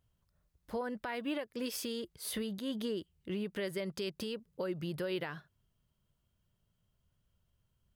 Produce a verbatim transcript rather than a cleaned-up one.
Phone ꯄꯥꯏꯕꯤꯔꯛꯂꯤꯁꯤ ꯁ꯭ꯋꯤꯒꯤꯒꯤ representative ꯑꯣꯏꯕꯤꯗꯣꯏꯔꯥ?